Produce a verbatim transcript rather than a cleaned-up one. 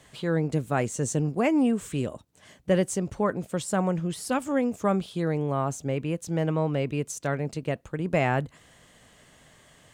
hearing devices. And when you feel that it's important for someone who's suffering from hearing loss, maybe it's minimal, maybe it's starting to get pretty bad,